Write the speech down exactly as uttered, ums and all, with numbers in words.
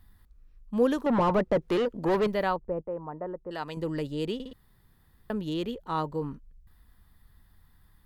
முலுகு மாவட்டத்தில் கோவிந்தராவ்பேட்டை மண்டலத்தில் அமைந்துள்ள ஏரி ஏரி ஆகும்.